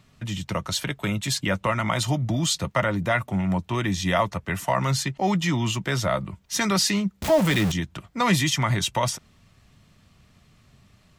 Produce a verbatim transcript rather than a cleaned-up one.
de trocas frequentes e a torna mais robusta para lidar com motores de alta performance ou de uso pesado. Sendo assim, qual o veredito? Não existe uma resposta